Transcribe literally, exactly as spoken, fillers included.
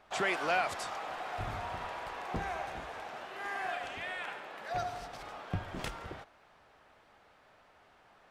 Straight left.